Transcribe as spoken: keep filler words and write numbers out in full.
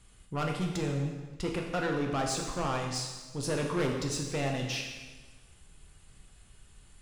Ronicky-Doon, taken utterly by surprise, was at a great disadvantage.